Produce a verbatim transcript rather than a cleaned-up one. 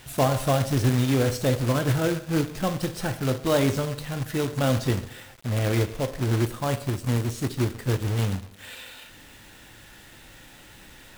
Firefighters in the U S state of Idaho who have come to tackle a blaze on Canfield Mountain, an area popular with hikers near the city of Coeur d'Alene.